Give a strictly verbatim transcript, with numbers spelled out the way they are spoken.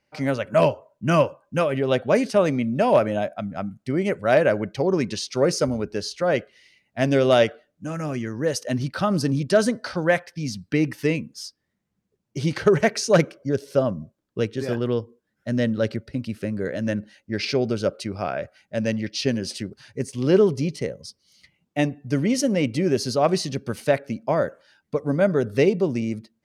I was like, no, no, no. And you're like, why are you telling me no? I mean, I, I'm, I'm doing it right. I would totally destroy someone with this strike. And they're like, no, no, your wrist. And he comes and he doesn't correct these big things. He corrects like your thumb, like just yeah. a little, and then like your pinky finger, and then your shoulders up too high, and then your chin is too, it's little details. And the reason they do this is obviously to perfect the art. But remember, they believed